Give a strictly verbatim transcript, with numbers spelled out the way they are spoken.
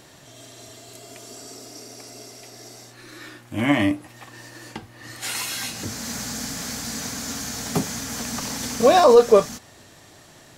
Alright. Well, look what